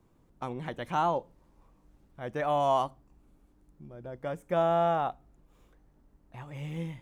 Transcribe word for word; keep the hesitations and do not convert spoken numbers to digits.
เอามึงหายใจเข้าหายใจออกมาดากัสการ์ แอล เอ